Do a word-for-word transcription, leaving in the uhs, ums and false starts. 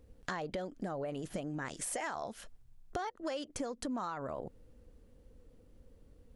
I don't know anything myself, but wait till tomorrow.